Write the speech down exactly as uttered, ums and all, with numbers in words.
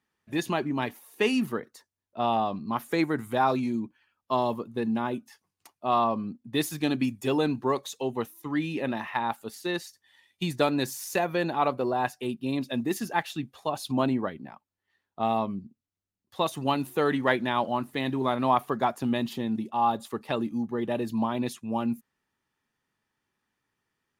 This might be my favorite, um, my favorite value of the night. Um, this is going to be Dillon Brooks over three and a half assists. He's done this seven out of the last eight games, and this is actually plus money right now. Um, plus one thirty right now on FanDuel. I know I forgot to mention the odds for Kelly Oubre. That is minus one.